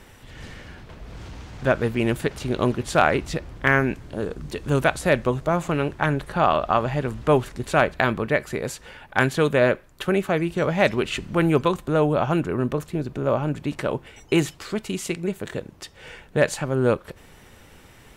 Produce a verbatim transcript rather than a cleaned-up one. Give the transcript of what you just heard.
that they've been inflicting on Gutsite, and uh, though that said, both Balafon and Karl are ahead of both Gutsite and Bodexius, and so they're twenty-five eco ahead, which, when you're both below one hundred, when both teams are below one hundred eco, is pretty significant. Let's have a look.